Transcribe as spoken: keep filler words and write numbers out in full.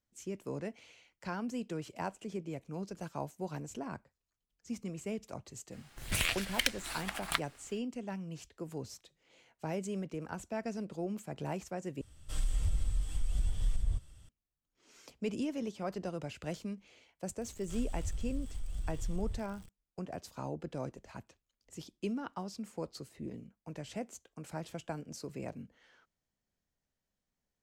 wurde, kam sie durch ärztliche Diagnose darauf, woran es lag. Sie ist nämlich selbst Autistin und hatte das einfach jahrzehntelang nicht gewusst, weil sie mit dem Asperger-Syndrom vergleichsweise wenig. Mit ihr will ich heute darüber sprechen, was das für sie als Kind, als Mutter und als Frau bedeutet hat, sich immer außen vor zu fühlen, unterschätzt und falsch verstanden zu werden.